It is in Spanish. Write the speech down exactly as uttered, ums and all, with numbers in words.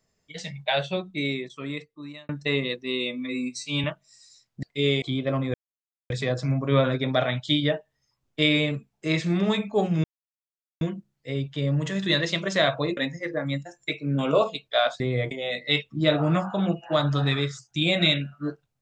Y es en mi caso que soy estudiante de medicina eh, aquí de la Universidad Simón Bolívar aquí en Barranquilla. Eh, es muy común eh, que muchos estudiantes siempre se apoyen en diferentes herramientas tecnológicas eh, que, eh, y algunos como cuando debes tienen